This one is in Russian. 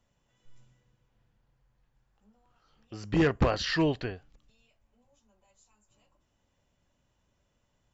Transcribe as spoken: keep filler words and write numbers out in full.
сбер пошел ты